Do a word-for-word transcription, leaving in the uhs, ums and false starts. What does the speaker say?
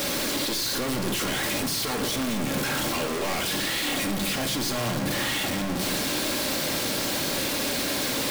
discover the track and start playing it a lot, and catches on, and